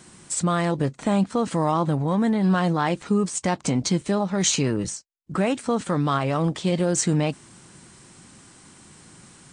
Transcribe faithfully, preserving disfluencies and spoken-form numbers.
Smile but thankful for all the women in my life who've stepped in to fill her shoes. Grateful for my own kiddos who make